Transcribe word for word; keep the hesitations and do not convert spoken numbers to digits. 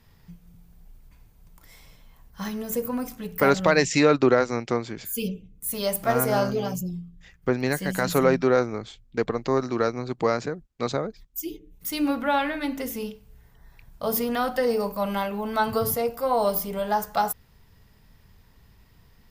Ay, no sé cómo Pero es explicarlo. parecido al durazno entonces. Sí, sí, es parecido al Ah, durazno. pues mira que Sí, acá sí, solo hay sí. duraznos. De pronto el durazno se puede hacer, ¿no sabes? Sí, sí, muy probablemente sí. O si no, te digo, con algún mango seco o ciruelas pasas.